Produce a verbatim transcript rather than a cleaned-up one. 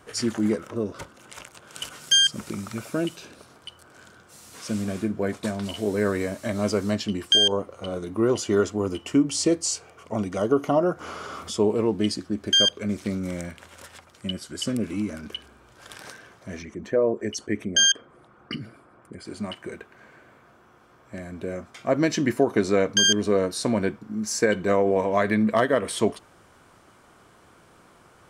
Let's see if we get a little something different. I mean, I did wipe down the whole area, and as I mentioned before, uh, the grills here is where the tube sits on the Geiger counter, so it'll basically pick up anything uh, in its vicinity, and as you can tell, it's picking up. This is not good. And uh, I've mentioned before, because uh, there was a someone that said, "Oh, well, I didn't. I got to soak